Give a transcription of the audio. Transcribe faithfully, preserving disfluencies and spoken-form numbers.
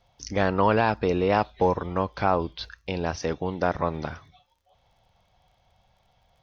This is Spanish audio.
Ganó la pelea por nocaut en la segunda ronda.